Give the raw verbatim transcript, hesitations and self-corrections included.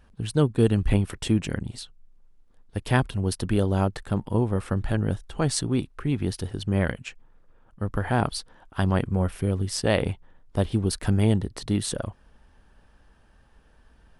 There's no good in paying for two journeys. The captain was to be allowed to come over from Penrith twice a week previous to his marriage, or perhaps I might more fairly say that he was commanded to do so.